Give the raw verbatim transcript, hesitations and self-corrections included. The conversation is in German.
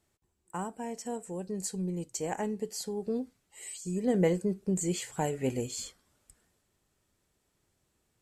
Arbeiter wurden zum Militär einbezogen, viele meldeten sich freiwillig.